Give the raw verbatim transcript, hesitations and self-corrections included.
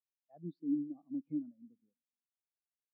verdensscenen, og amerikanerne er involveret.